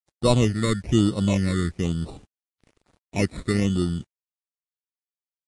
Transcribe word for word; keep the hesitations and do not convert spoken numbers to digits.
that has led to, among other things, outstanding